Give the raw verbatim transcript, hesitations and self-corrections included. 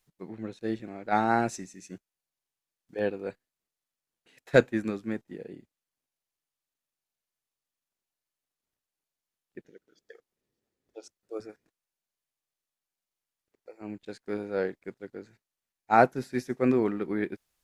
Conversation. Ah, sí, sí, sí. Verdad. Que Tatis nos metía ahí. ¿Qué otra cosa? Otras cosas. Pasan muchas cosas. A ver, ¿qué otra cosa? Ah, tú estuviste cuando vol- hubi-